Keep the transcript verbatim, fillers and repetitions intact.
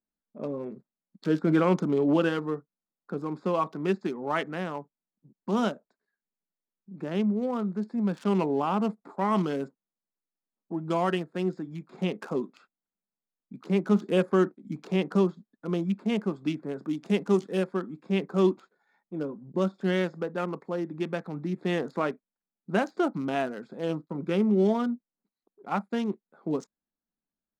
Um, Trace gonna get on to me or whatever, because I'm so optimistic right now. But game one, this team has shown a lot of promise regarding things that you can't coach. You can't coach effort. You can't coach. I mean, you can coach defense, but you can't coach effort. You can't coach, you know, bust your ass back down the play to get back on defense. Like, that stuff matters. And from game one, I think was